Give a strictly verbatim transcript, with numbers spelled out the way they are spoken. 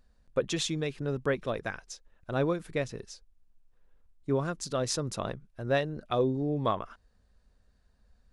But just you make another break like that, and I won't forget it. You will have to die sometime, and then, oh mama.